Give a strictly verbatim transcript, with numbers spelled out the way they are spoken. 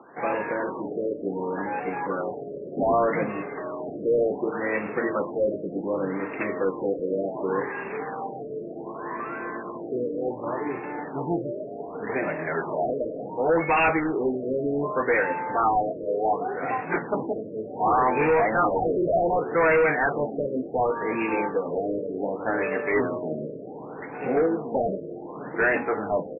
Final Fantasy character name, because uh, Marv and Bill's good name pretty much right at the beginning. You keep our paper after it. Old Bobby? Like Old Bobby is winning for Barry by a long shot. um, we will tell the story when Ethelston and Clark are eating the old one turning your favorite. Old Bobby. Experience doesn't help.